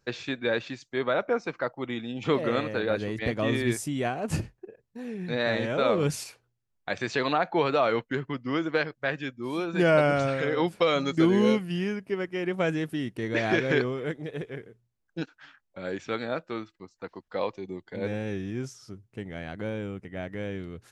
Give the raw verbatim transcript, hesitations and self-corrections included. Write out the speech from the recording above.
é X- é X P, vale a pena você ficar com o Urilinho jogando, tá É, ligado? mas Tipo, aí vem pegar os aqui. viciados, É, aí é então. osso. Aí vocês chegam no acordo, ó, eu perco duas, e per- perde duas, a gente tá Não, upando, tá ligado? duvido que vai querer fazer, filho. Quem ganhar, ganhou. Aí você vai ganhar todos, pô. Você tá com o counter do Não cara. é isso. Quem ganhar, ganhou. Quem ganhar, ganhou.